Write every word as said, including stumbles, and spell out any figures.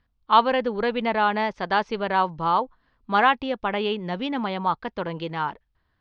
அவரது உறவினரான சதாசிவராவ் பாவ் மராட்டியப் படையை நவீனமயமாக்கத் தொடங்கினார்.